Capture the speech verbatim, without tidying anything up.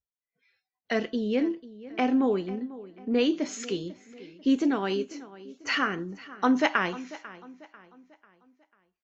Yr un, er mwyn, neu ddysgu, hyd yn oed, tan, ond fe aeth.